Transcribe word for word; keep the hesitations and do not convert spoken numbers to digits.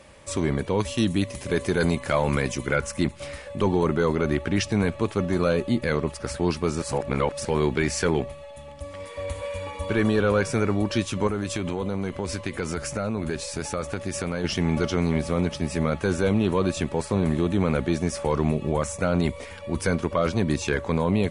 su u Metohiji biti tretirani kao međugradski. Dogovor Beograda i Prištine potvrdila je i Europska služba za solidne poslove u Briselu. Premijer Aleksandar Vučić boravit će u dvodnevnoj posjeti Kazahstanu, gdje će se sastati sa najvišim državnim zvaničnicima te zemlje i vodećim poslovnim ljudima na biznis forumu u Astani. U centru pažnje biće ekonomije,